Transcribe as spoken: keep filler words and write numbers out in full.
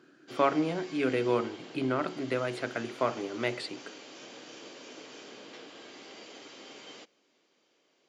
Califòrnia i Oregon i nord de Baixa Califòrnia, Mèxic.